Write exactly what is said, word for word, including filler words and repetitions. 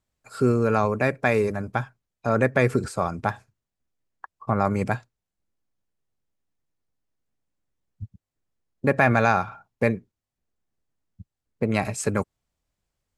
คือเราได้ไปนั้นปะเราได้ไปฝึกสอนปะของเรามีปะได้ไปมาแล้วเหรอเป็นเป็นไงสนุก